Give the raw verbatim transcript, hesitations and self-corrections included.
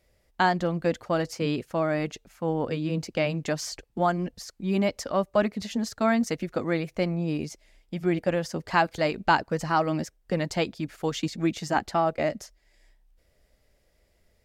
and on good quality forage for a ewe to gain just one unit of body conditioner scoring. So if you've got really thin ewes, you've really got to sort of calculate backwards how long it's going to take you before she reaches that target.